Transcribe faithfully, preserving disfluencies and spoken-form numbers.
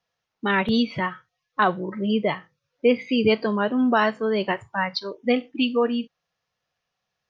Marisa, aburrida, decide tomar un vaso de gazpacho del frigorífico.